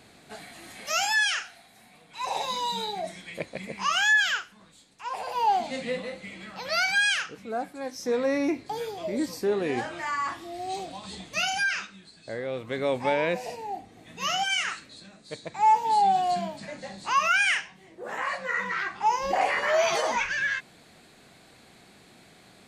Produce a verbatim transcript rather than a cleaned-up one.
Just laughing at silly. He's silly. There goes big old bass.